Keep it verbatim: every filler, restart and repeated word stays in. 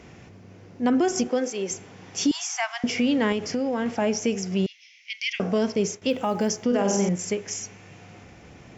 Number sequence is T seven three nine two one five six V and date of birth is eight August two thousand six.